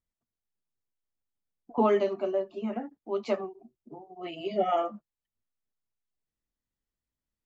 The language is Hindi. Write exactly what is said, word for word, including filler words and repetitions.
गोल्डन कलर की है ना वो चम वही हाँ।